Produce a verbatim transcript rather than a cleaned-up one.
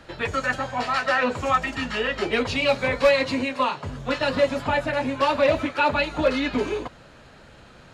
Feito dessa formada, eu sou amigo negro. Eu tinha vergonha de rimar. Muitas vezes os parceiros rimavam e eu ficava encolhido.